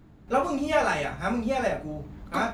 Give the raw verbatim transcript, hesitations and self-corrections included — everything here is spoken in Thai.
แล้วมึงเหี้ยอะไรอ่ะฮะมึงเหี้ยอะไรอ่ะกูฮะ